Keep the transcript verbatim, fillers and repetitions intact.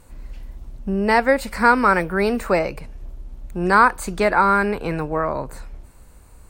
Never to come on a green twig. Not to get on in the world.